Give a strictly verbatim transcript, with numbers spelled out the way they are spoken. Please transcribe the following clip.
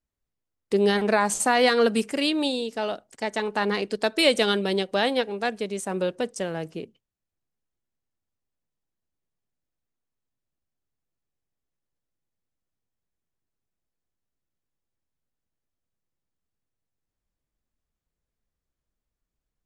dengan rasa yang lebih creamy kalau kacang tanah itu. Tapi ya jangan banyak-banyak, ntar jadi sambal pecel lagi.